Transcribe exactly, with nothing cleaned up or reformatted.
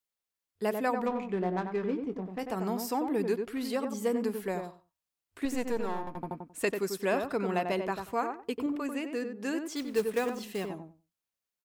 La fleur blanche de la marguerite est en fait un ensemble de plusieurs dizaines de fleurs. Plus étonnant, cette fausse fleur, comme on l'appelle parfois, est composée de deux types de fleurs différents.